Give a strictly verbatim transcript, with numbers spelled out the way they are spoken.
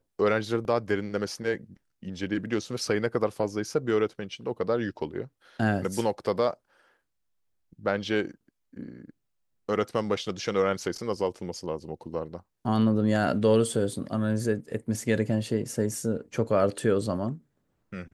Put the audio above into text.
öğrencileri daha derinlemesine inceleyebiliyorsun ve sayı ne kadar fazlaysa bir öğretmen için de o kadar yük oluyor. Hani bu Evet. noktada bence e, öğretmen başına düşen öğrenci sayısının azaltılması lazım okullarda. Anladım ya, doğru söylüyorsun. Analiz et- etmesi gereken şey sayısı çok artıyor o zaman. Hı.